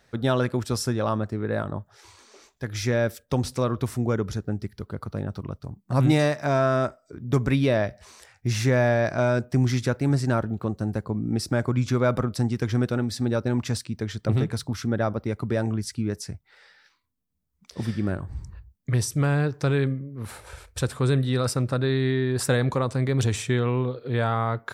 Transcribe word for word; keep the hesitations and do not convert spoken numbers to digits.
Hodně, ale už zase děláme ty videa, no. Takže v tom stylu to funguje dobře, ten TikTok, jako tady na tohleto. Hlavně hmm. uh, dobrý je, že uh, ty můžeš dělat i mezinárodní content, jako my jsme jako DJové a producenti, takže my to nemusíme dělat jenom český, takže tam hmm. teďka zkoušíme dávat i jakoby anglické věci. Uvidíme, no. My jsme tady v předchozím díle jsem tady s Rayem Konatengem řešil, jak